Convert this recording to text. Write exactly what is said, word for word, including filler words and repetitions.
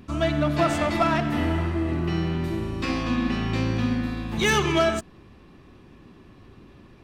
Make no fuss or fight. You must